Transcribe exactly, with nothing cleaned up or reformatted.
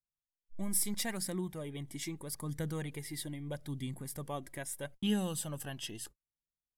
Un sincero saluto ai venticinque ascoltatori che si sono imbattuti in questo podcast. Io sono Francesco.